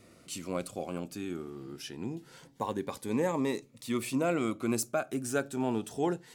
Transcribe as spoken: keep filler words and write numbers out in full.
qui vont être orientés euh, chez nous par des partenaires, mais qui au final euh, connaissent pas exactement notre rôle